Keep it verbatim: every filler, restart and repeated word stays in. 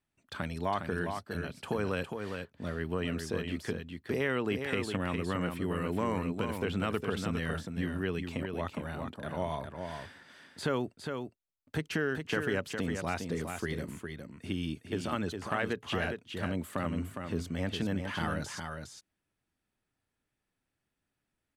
tiny lockers, tiny lockers and a toilet. And a toilet. Larry Williams, Larry said, Williams you said you could barely, barely pace around pace the room around if you were alone, alone, but if there's another, if there's person, another person there, you really you can't, really walk, can't around walk around at all. At all. So, so picture, picture Jeffrey Epstein's, Jeffrey Epstein's last day of freedom. Day of freedom. He, he is on his is private, on his private jet, jet coming from, coming from his mansion, his in, mansion Paris, in Paris,